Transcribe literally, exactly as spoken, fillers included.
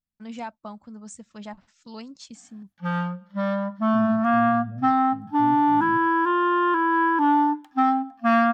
No Japão, quando você for já fluentíssimo.